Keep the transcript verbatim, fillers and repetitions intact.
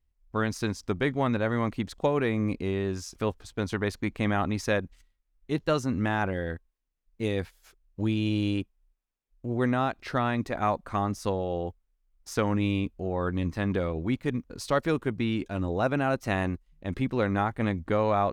For instance, the big one that everyone keeps quoting is Phil Spencer basically came out and he said, it doesn't matter if we, we're not trying to out-console Sony or Nintendo. We could, Starfield could be an eleven out of ten, and people are not going to go out